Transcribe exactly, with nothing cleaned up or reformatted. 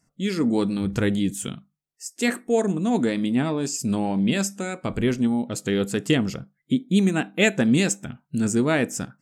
ежегодную традицию. С тех пор многое менялось, но место по-прежнему остается тем же. И именно это место называется